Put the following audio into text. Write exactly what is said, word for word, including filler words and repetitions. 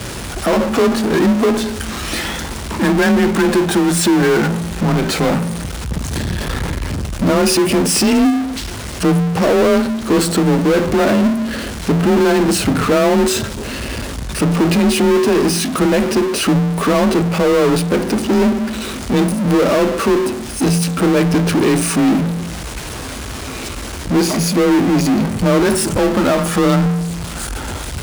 output, uh, input, and then we print it to a serial monitor. Now as you can see, the power goes to the red line, the blue line is the ground, the potentiometer is connected to ground and power respectively, and the output is connected to A three. This is very easy. Now let's open up the